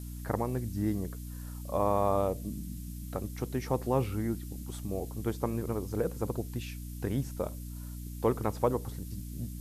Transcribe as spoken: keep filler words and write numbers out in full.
карманных денег, а, там что-то еще отложить смог. Ну, то есть там, наверное, за лето я заработал тысяч триста только на свадьбу после